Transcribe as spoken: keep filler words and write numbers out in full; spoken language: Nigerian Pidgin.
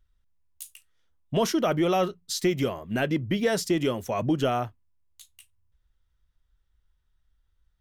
Moshood Abiola Stadium na the biggest stadium for Abuja.